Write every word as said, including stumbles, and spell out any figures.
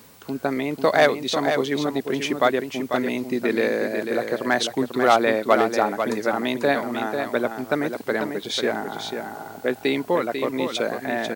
Appuntamento è diciamo così uno dei principali appuntamenti delle, della kermesse culturale valesana, quindi veramente un bel appuntamento, speriamo che ci sia bel tempo, la cornice è